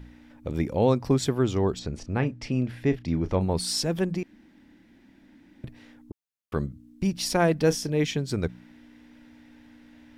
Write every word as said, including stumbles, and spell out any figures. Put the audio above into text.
of the all-inclusive resort since nineteen fifty, with almost seventy from beachside destinations in the